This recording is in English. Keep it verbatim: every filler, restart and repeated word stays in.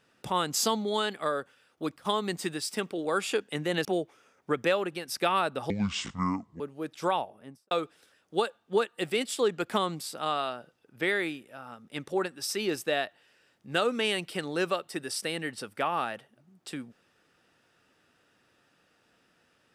upon someone or would come into this temple worship, and then as people rebelled against God, the Holy Spirit would withdraw. And so what, what eventually becomes uh, very um, important to see is that no man can live up to the standards of God to